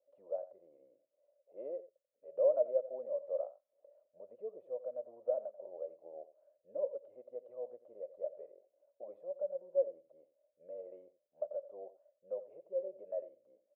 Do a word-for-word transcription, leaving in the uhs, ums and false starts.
kiuga atiriri he ndona gya kunyotora muthikio gicoka na thutha na kuruga iguru no ukihitia kihonge kiria kia mbere ugicoka na thutha ringi meri matatu no ukihitia ringi na ringi